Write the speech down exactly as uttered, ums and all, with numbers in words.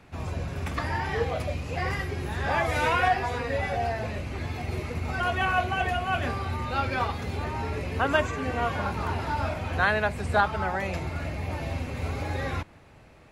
How much do you love them? Not enough to stop in the rain.